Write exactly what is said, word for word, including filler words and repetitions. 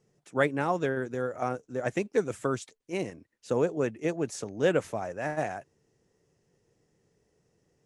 right now they're they're, uh, they're I think they're the first in, so it would it would solidify that.